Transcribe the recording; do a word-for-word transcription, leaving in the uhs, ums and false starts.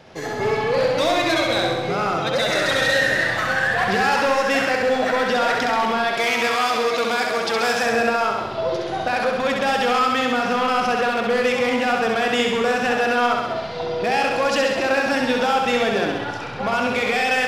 दो भी करो हाँ अच्छा अच्छा चलो यादो दी तकू को जा क्या मैं कहीं देवांगू तो मैं को चुड़े से देना तक पूछता जो आमी मैं सोना सजान बेड़ी कहीं जाते मैडी बुड़े से देना गैर कोशिश करे सन जुदा थी वजन मान के गैर